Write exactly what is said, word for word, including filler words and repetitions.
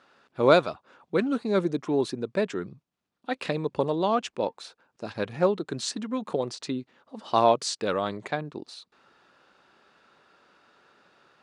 However, when looking over the drawers in the bedroom, I came upon a large box that had held a considerable quantity of hard stearine candles.